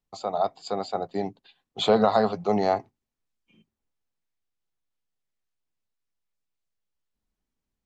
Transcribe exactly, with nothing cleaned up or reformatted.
مثلا قعدت سنة سنتين، مش هيجرى حاجة في الدنيا يعني.